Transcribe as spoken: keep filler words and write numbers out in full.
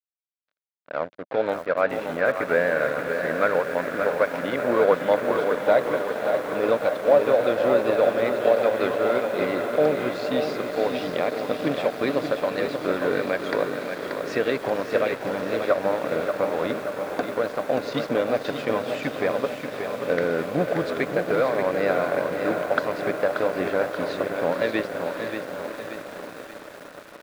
Alors ce qu'on en dira les Gignac, eh ben, c'est malheureusement toujours pas fini, ou heureusement pour le spectacle. On est donc à trois heures de jeu désormais, trois heures de jeu et onze six pour Gignac. C'est un peu une surprise, on s'attendait à ce que le match soit serré, qu'on en tirera les communes légèrement euh, favoris. Pour l'instant onze six, mais un match absolument superbe. Euh, beaucoup de spectateurs, on est à deux ou trois cents spectateurs déjà qui se sont investis.